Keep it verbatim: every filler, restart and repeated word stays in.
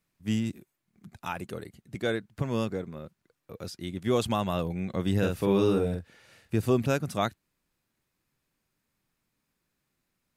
vi... Ej, det gjorde det ikke. Det gør det, på en måde gør det med os ikke. Vi var også meget, meget unge, og vi havde fået, fået, øh, vi havde fået en pladekontrakt.